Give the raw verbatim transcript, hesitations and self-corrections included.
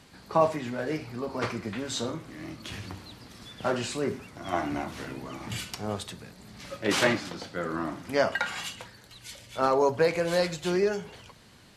Coffee's ready. You look like you could use some. You ain't kidding. How'd you sleep? Oh, not very well. Oh, it's too bad. Hey, thanks for the spare room. Yeah. Uh, well, bacon and eggs, do you?